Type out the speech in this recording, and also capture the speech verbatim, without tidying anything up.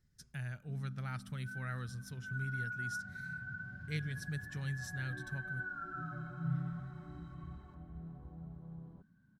uh, over the last twenty-four hours on social media at least. Adrian Smith joins us now to talk about